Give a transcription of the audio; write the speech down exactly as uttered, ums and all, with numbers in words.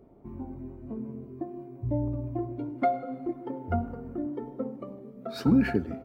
Слышали?